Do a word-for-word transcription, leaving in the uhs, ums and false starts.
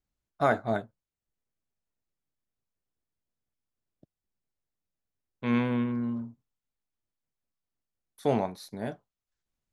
はい、はい。うーん。そうなんですね。